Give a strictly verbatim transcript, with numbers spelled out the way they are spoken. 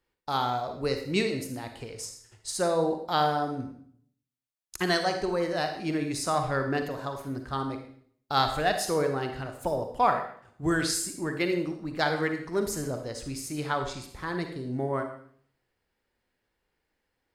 uh, with mutants in that case. So, um, and I like the way that, you know, you saw her mental health in the comic uh, for that storyline kind of fall apart. We're we're getting, we got already glimpses of this. We see how she's panicking more.